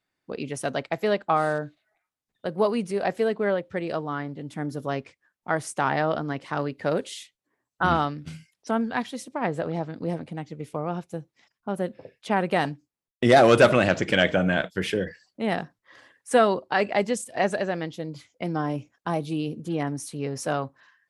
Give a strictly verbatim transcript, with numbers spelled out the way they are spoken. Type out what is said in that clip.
what you just said. Like, I feel like our, like what we do, I feel like we're like pretty aligned in terms of like our style and like how we coach. Um, so I'm actually surprised that we haven't, we haven't connected before. We'll have to, I'll have to chat again. Yeah, we'll definitely have to connect on that for sure. Yeah. So I, I just, as, as I mentioned in my I G D Ms to you, so